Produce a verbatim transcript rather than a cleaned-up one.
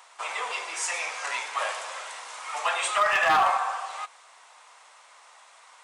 We knew he'd be singing pretty quick, but when you started out,